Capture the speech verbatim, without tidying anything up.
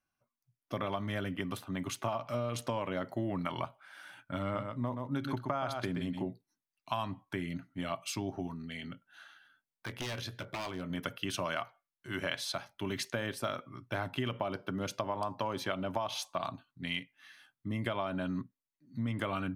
todella mielenkiintoista niin kuin sta, uh, storia kuunnella. Uh, no, no nyt kun, nyt kun päästiin, päästiin niin kuin Anttiin ja suhun, niin te kiersitte paljon niitä kisoja yhdessä. Tuliko teistä, tehän kilpailitte myös tavallaan toisianne vastaan, niin minkälainen, minkälainen